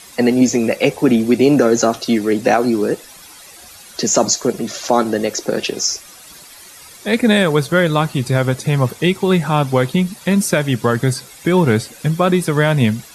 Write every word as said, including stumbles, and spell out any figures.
and then using the equity within those after you revalue it to subsequently fund the next purchase. Aconeo was very lucky to have a team of equally hardworking and savvy brokers, builders, and buddies around him